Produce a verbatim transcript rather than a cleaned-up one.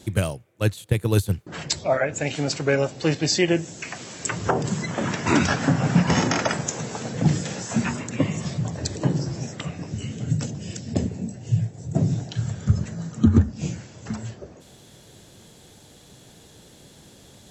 Bell. Let's take a listen. All right. Thank you, Mister Bailiff. Please be seated.